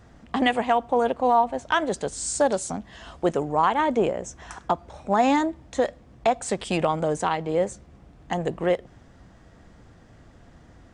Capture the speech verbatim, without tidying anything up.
I've never held political office. I'm just a citizen with the right ideas, a plan to execute on those ideas, and the grit